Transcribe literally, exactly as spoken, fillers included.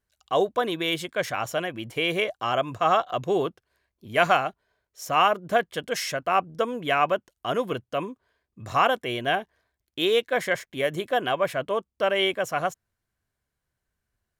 औपनिवेशिकशासनविधेः आरम्भः अभूत् यः सार्धचतुश्शताब्दं यावत् अनुवृत्तं, भारतेन एकषष्ट्यधिकनवशतोत्तरैकसहस्र